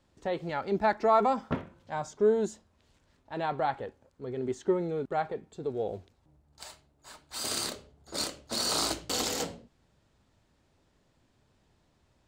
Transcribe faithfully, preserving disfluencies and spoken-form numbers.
Taking our impact driver, our screws, and our bracket. We're going to be screwing the bracket to the wall.